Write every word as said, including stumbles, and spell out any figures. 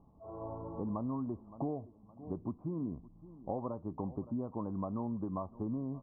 El Manon Lescaut de Puccini, obra que competía con el Manon de Massenet